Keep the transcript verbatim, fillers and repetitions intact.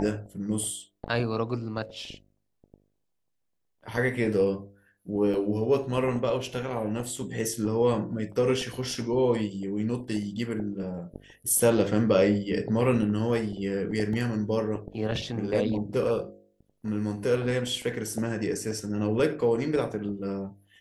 ده في النص. ايوه رجل الماتش. حاجة كده اه. و- وهو اتمرن بقى واشتغل على نفسه بحيث اللي هو ما يضطرش يخش جوه وي- وينط يجيب ال- السلة، فاهم بقى، ي- اتمرن ان هو ي- يرميها من بره، يرشن من من اللي هي بعيد. المنطقة، من المنطقة اللي هي مش فاكر اسمها دي اساسا انا، والله القوانين بتاعت ال-